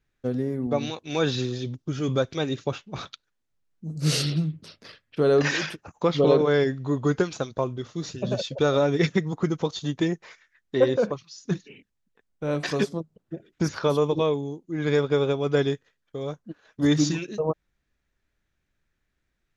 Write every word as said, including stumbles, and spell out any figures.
Aller Bah, ou... moi, moi j'ai j'ai beaucoup joué au Batman et franchement, Tu vas aller au... tu vas franchement, aller ouais, Go- Gotham, ça me parle de fou. C'est une ville super avec, avec beaucoup d'opportunités. Et franchement, à- Ah, franchement, ce sera l'endroit où, où je rêverais vraiment d'aller. Tu vois. tu Mais peux si, dire.